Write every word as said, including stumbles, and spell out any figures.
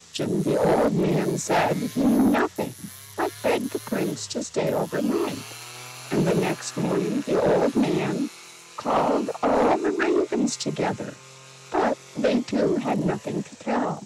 Jim the old man said he knew nothing, but begged the prince to stay overnight. And the next morning the old man called all the ravens together, but they too had nothing to tell.